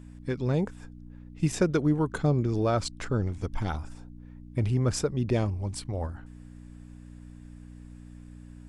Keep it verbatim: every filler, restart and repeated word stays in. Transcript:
At length he said that we were come to the last turn of the path, and he must set me down once more.